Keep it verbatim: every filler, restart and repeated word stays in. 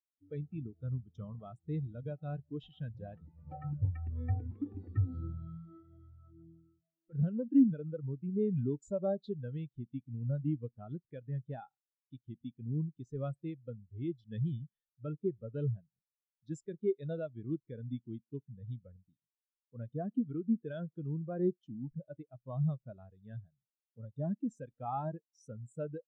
ਪੈਂਤੀ ਲੋਕਾਂ ਨੂੰ ਬਚਾਉਣ ਵਾਸਤੇ ਲਗਾਤਾਰ ਕੋਸ਼ਿਸ਼ਾਂ ਜਾਰੀ। ਪ੍ਰਧਾਨ ਮੰਤਰੀ ਨਰਿੰਦਰ ਮੋਦੀ ਨੇ ਲੋਕ ਸਭਾ 'ਚ ਨਵੇਂ ਖੇਤੀ ਕਾਨੂੰਨਾਂ ਦੀ ਵਕਾਲਤ ਕਰਦਿਆਂ ਕਿਹਾ ਕਿ ਖੇਤੀ ਕਾਨੂੰਨ ਕਿਸੇ ਵਾਸਤੇ ਬੰਦੇਜ ਨਹੀਂ ਬਲਕਿ ਬਦਲ ਹਨ, ਜਿਸ ਕਰਕੇ ਇਹਨਾਂ ਦਾ ਵਿਰੋਧ ਕਰਨ ਦੀ ਕੋਈ ਤੁਕ ਨਹੀਂ ਬਣਦੀ। ਉਨ੍ਹਾਂ ਕਿਹਾ ਕਿ ਵਿਰੋਧੀ ਧਿਰਾਂ ਕਾਨੂੰਨ ਬਾਰੇ ਝੂਠ ਅਤੇ ਅਫਵਾਹਾਂ ਫੈਲਾ ਰਹੀਆਂ ਹਨ। ਉਨ੍ਹਾਂ ਕਿਹਾ ਕਿ ਸਰਕਾਰ, ਸੰਸਦ